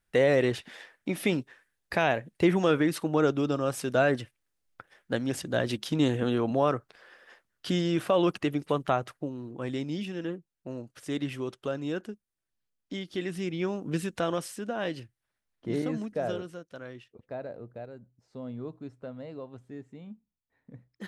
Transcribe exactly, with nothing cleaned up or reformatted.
bactérias. Enfim, cara, teve uma vez que um morador da nossa cidade, da minha cidade aqui, né, onde eu moro, que falou que teve em contato com um alienígena, né, com seres de outro planeta, e que eles iriam visitar a nossa cidade. Que Isso há isso, muitos cara? anos atrás. O cara, o cara sonhou com isso também, igual você, assim?